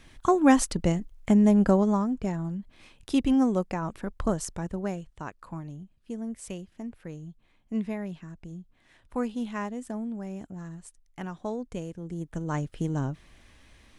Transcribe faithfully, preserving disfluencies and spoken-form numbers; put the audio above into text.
I'll rest a bit and then go along down, keeping a lookout for Puss by the way, thought Corny, feeling safe and free and very happy, for he had his own way at last and a whole day to lead the life he loved.